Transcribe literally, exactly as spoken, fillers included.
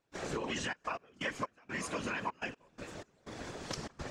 Zły rzepak nie wchodź za blisko z lewą.